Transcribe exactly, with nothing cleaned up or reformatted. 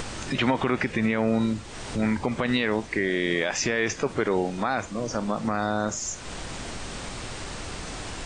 yo me acuerdo que tenía un, un compañero que hacía esto, pero más, ¿no? O sea, más...